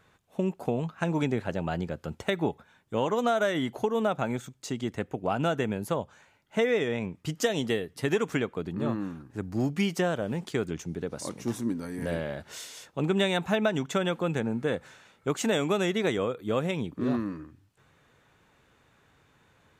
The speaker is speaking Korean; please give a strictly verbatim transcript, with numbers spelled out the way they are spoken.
홍콩, 한국인들이 가장 많이 갔던 태국, 여러 나라의 이 코로나 방역 수칙이 대폭 완화되면서 해외여행 빗장이 이제 제대로 풀렸거든요. 음. 그래서 무비자라는 키워드를 준비를 해봤습니다. 아, 좋습니다. 예. 네. 언급량이 한 팔만 육천여 건 되는데 역시나 연관어 일 위가 여, 여행이고요. 음.